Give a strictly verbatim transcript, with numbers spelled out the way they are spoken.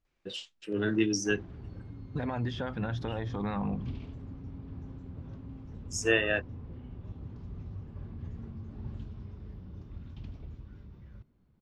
الشغلانه دي بالذات؟ لا، ما عنديش شغف ان انا اشتغل اي شغلانه عموما. ازاي يعني؟